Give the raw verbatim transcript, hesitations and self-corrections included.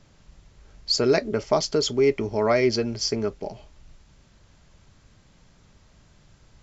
select the fastest way to Horizon Singapore